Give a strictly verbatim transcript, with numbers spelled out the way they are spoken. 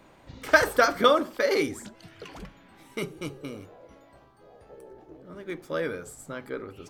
Stop going face! I don't think we play this. It's not good with this